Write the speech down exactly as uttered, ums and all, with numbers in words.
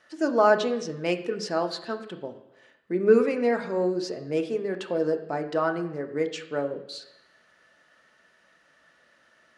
to the lodgings and make themselves comfortable, removing their hose and making their toilet by donning their rich robes.